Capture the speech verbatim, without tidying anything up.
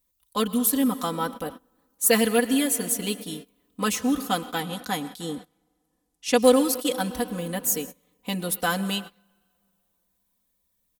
اور دوسرے مقامات پر سہروردیہ سلسلے کی مشہور خانقاہیں قائم کیں۔ شب و روز کی انتھک محنت سے ہندوستان میں